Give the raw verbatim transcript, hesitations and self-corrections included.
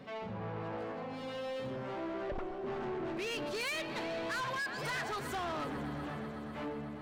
Begin our battle song!